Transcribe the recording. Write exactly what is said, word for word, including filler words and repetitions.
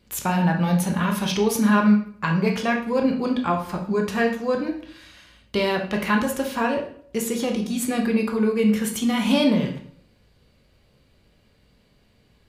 zweihundertneunzehn a verstoßen haben, angeklagt wurden und auch verurteilt wurden. Der bekannteste Fall ist sicher die Gießener Gynäkologin Christina Hähnel.